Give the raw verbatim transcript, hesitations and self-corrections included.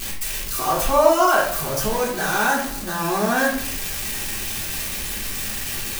ขอโทษขอโทษนะนะ